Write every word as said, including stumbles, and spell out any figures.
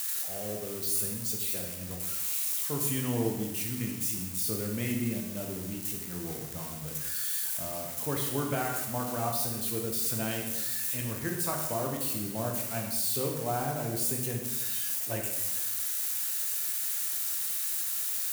all those things that you got to handle. Her funeral will be June eighteenth, so there may be another week in here where we're gone. But uh, of course, we're back. Mark Robson is with us tonight, and we're here to talk barbecue. Mark, I'm so glad. I was thinking, like,